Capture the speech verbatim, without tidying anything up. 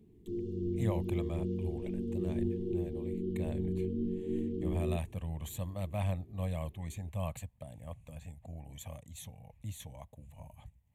Joo, kyllä mä luulen, että näin, näin oli käynyt. Jo vähän lähtöruudussa mä vähän nojautuisin taaksepäin ja ottaisin kuuluisaa isoa, isoa kuvaa.